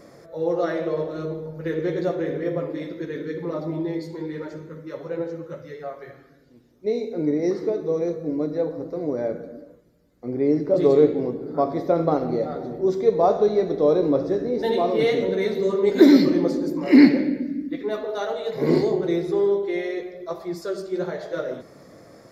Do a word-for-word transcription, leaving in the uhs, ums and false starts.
और आए लोग रेलवे के, जब रेलवे बन गई तो फिर रेलवे के मुलाजमीन ने इसमें लेना शुरू कर दिया, वो रहना शुरू कर दिया यहाँ पे। नहीं, अंग्रेज़ का दौरे हुकूमत जब ख़त्म हुआ है, अंग्रेज़ का दौरे हुकूमत पाकिस्तान बन गया, उसके बाद तो ये बतौर मस्जिद नहीं इस्तेमाल, ये अंग्रेज़ दौर में ही मस्जिद इस्तेमाल है। लेकिन मैं आपको बता रहा हूँ ये दो अंग्रेज़ों के ऑफिसर्स की रहायशगाह रही।